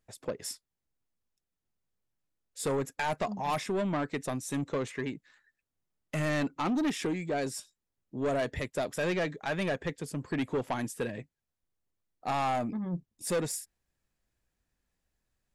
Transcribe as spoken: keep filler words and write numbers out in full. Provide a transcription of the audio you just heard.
place. So it's at the Oshawa Markets on Simcoe Street. And I'm going to show you guys what I picked up, because I think I, I think I picked up some pretty cool finds today. Um, mm-hmm. So to